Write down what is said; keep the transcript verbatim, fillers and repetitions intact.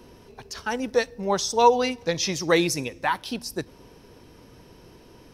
a tiny bit more slowly, then she's raising it. That keeps the